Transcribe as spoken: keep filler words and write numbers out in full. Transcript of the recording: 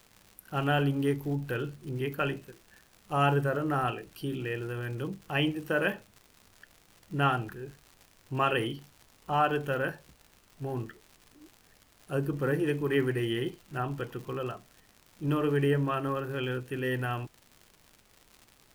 ஆனால் இங்கே கூட்டல், இங்கே கழித்தல். ஆறு தர நாலு கீழே எழுத வேண்டும். ஐந்து தர நான்கு மறை ஆறு தர மூன்று. அதுக்கு பிறகு இதற்குரிய விடையை நாம் பெற்றுக்கொள்ளலாம். இன்னொரு விடயம் மாணவர்களிடத்திலே நாம்